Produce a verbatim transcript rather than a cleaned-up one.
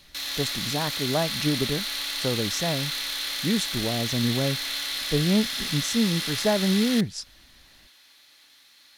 just exactly like Jupiter, so they say, used to was anyway, but he ain't been seen for seven years.